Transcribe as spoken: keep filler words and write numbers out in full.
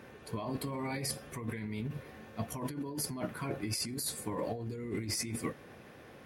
To authorize programming, a portable smart card is used for older receivers.